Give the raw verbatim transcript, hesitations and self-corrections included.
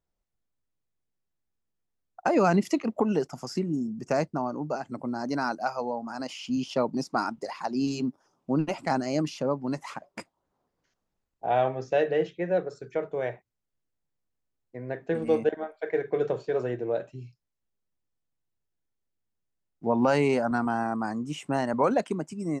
ايوه، هنفتكر كل التفاصيل بتاعتنا وهنقول بقى احنا كنا قاعدين على القهوه ومعانا الشيشه وبنسمع عبد الحليم، ونحكي عن ايام الشباب ونضحك. آه مستعد أعيش كده بس بشرط واحد، إنك تفضل إيه. دايما فاكر كل تفصيلة زي دلوقتي. والله انا ما ما عنديش مانع، بقول لك ايه، ما تيجي